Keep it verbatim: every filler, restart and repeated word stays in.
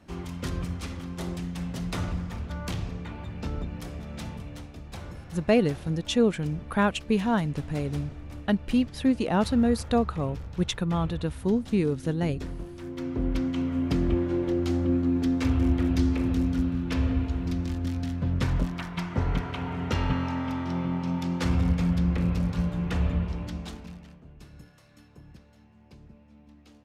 The bailiff and the children crouched behind the paling and peeped through the outermost dog hole, which commanded a full view of the lake.